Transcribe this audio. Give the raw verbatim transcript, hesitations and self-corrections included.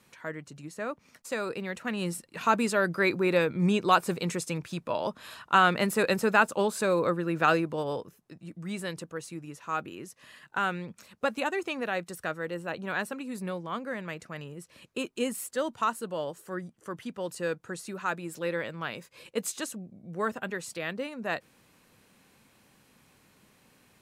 harder to do so. So in your twenties, hobbies are a great way to meet lots of interesting people. Um, and so and so that's also a really valuable reason to pursue these hobbies. Um, but the other thing that I've discovered is that, you know, as somebody who's no longer in my twenties, it is still possible for for people to pursue hobbies later in life. It's just worth understanding that